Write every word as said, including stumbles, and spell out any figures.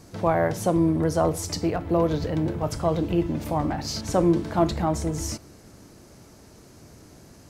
require some results to be uploaded in what's called an Eden format. Some county councils